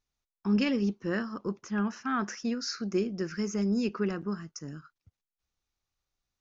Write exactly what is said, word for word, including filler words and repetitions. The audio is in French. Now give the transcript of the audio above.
Angel Reaper obtient enfin un trio soudé de vrais amis et collaborateurs.